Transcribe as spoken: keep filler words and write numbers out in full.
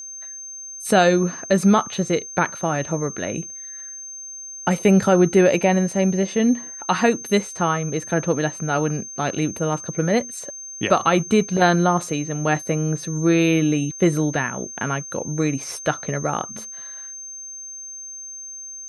So as much as it backfired horribly, I think I would do it again in the same position. I hope this time it's kind of taught me a lesson that I wouldn't like leave it to the last couple of minutes. Yeah. But I did learn last season where things really fizzled out and I got really stuck in a rut.